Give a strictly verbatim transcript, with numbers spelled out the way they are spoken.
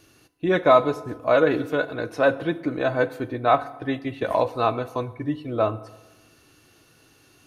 Hier gab es mit eurer Hilfe eine Zweidrittelmehrheit für die nachträgliche Aufnahme von Griechenland.